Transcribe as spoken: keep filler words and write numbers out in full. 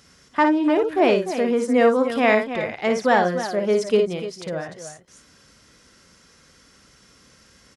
Have you no praise for his noble character as well as for his good news to us?